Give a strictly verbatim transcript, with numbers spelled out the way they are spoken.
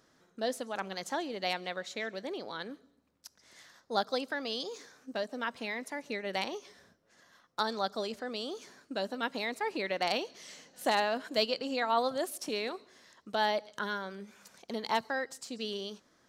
Most of what I'm going to tell you today I've never shared with anyone. Luckily for me, both of my parents are here today. Unluckily for me, both of my parents are here today, so they get to hear all of this too. But um, in an effort to be